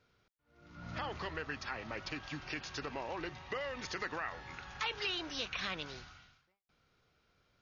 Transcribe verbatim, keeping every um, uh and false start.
How come every time I take you kids to the mall, it burns to the ground? I blame the economy.